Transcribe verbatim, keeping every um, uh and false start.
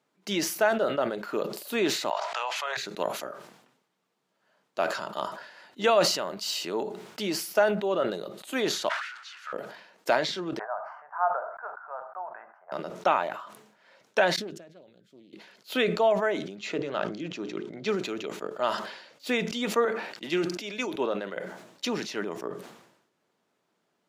第三的那门课最少得分是多少分？大家看啊，要想求第三多的那个最少是几分，咱是不是得让其他的各科都得尽量的大呀？但是在这我们注意，最高分已经确定了，你是九十九，你就是九十九分啊。最低分也就是第六多的那门就是七十六分。